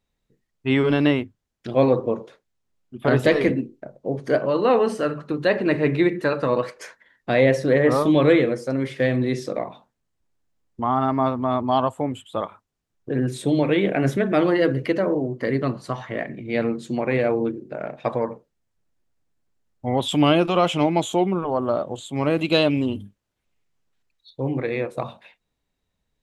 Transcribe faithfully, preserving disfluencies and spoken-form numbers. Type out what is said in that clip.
اليونانية. غلط برضه. انا الفارسية. متاكد. وبت... والله بص، انا كنت متاكد انك هتجيب الثلاثه غلط. هي س- هي اه، السومريه، بس انا مش فاهم ليه الصراحه. ما انا ما ما ما اعرفهمش بصراحة. السومريه انا سمعت المعلومه دي قبل كده، وتقريبا صح يعني، هي السومريه او الحضاره. هو الصومالية دول عشان هم سمر، ولا الصومالية دي جاية منين؟ سومريه صح.